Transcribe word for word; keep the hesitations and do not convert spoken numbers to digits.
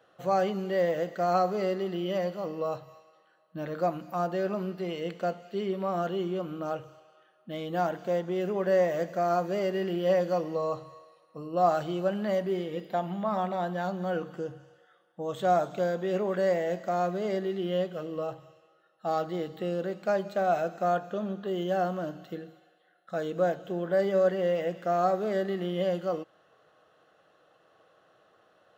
ഫാഹിൻ്റെ കാവേലിയകല്ലാ നരകം അതിലും തീ കത്തി മാറിയും നാൾ നൈനാർ കബീറുടെ കാവേലിയകല്ലോ അല്ലാഹി വന്നബി തമ്മാണ് ഞങ്ങൾക്ക് ഓഷ കബീറുടെ കാവേലിയകല്ല ആദ്യ തീറിക്കാഴ്ച കാട്ടും ഖിയാമത്തിൽ ഖൈബത്തുടയോരെ കാവേലിയകല്ല